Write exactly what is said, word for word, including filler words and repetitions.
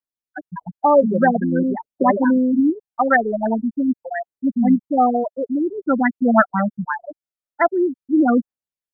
Oh, yeah, ready, ready, already, and I want to sing for it. And Mhm. so it made me go back to our archives. Every, you know,